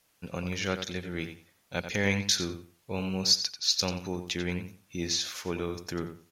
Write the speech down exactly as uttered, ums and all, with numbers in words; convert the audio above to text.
an unusual delivery, appearing to almost stumble during his follow-through.